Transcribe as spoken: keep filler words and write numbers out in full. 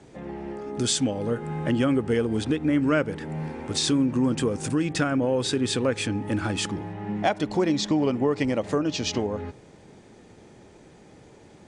The smaller and younger Baylor was nicknamed Rabbit, but soon grew into a three-time All-City selection in high school. After quitting school and working at a furniture store,